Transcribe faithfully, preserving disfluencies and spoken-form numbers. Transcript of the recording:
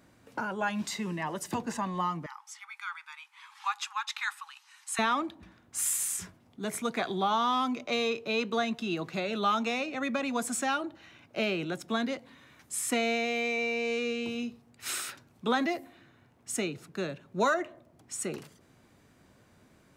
Uh, line two now. Let's focus on long vowels. Here we go, everybody. Watch, watch carefully. Sound, S. Let's look at long A, A blank E, okay? Long A, everybody, what's the sound? A, let's blend it. Safe. Blend it. Safe, good. Word, safe.